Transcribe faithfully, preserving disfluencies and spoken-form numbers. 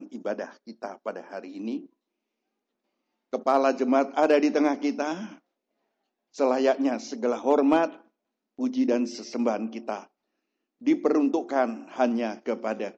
ibadah kita pada hari ini. Kepala jemaat ada di tengah kita. Selayaknya segala hormat, puji dan sesembahan kita diperuntukkan hanya kepada